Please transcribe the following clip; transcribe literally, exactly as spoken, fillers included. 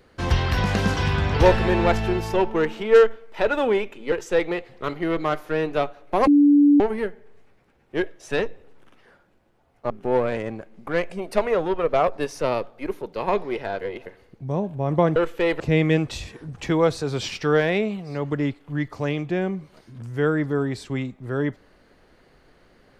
Welcome in Western Slope. We're here, Pet of the Week, your segment. I'm here with my friend, uh, Bob, over here. Here, sit. Oh boy, and Grant, can you tell me a little bit about this uh, beautiful dog we have right here? Well, Bon Bon Your favorite. came in to us as a stray. Nobody reclaimed him. Very, very sweet. Very.